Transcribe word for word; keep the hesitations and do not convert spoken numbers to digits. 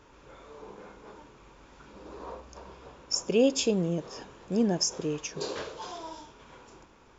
встречи нет ни навстречу